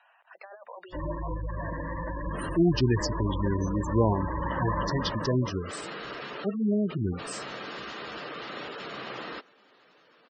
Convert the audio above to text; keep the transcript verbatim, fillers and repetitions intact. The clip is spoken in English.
All genetic engineering is wrong and potentially dangerous. What are the arguments?